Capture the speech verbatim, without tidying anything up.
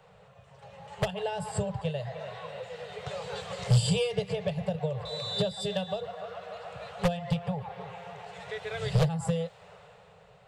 पहला शॉट केले, ये देखिए बेहतर गोल जर्सी नंबर बाईस। यहाँ से